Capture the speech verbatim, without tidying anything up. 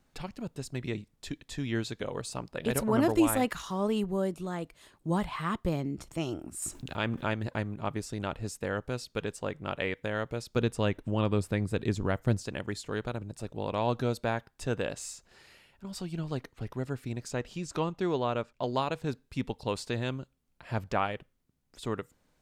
talked about this maybe a, two two years ago or something. It's I don't one remember of these why. Like Hollywood like what happened things. I'm I'm I'm obviously not his therapist, but it's like not a therapist, but it's like one of those things that is referenced in every story about him, and it's like, well, it all goes back to this. And also, you know, like like River Phoenix side, he's gone through a lot of a lot of his people close to him have died sort of